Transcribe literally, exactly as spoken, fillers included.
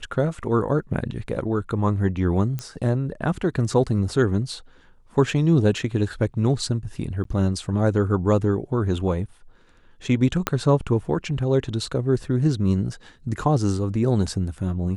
witchcraft or art magic at work among her dear ones, and after consulting the servants, for she knew that she could expect no sympathy in her plans from either her brother or his wife, she betook herself to a fortune-teller to discover through his means the causes of the illness in the family.